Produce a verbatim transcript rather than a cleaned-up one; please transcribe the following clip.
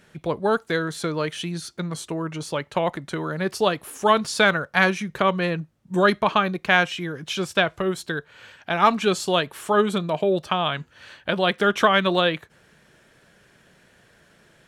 people at work there, so like she's in the store just like talking to her, and it's like front center as you come in, right behind the cashier. It's just that poster, and I'm just like frozen the whole time, and like they're trying to like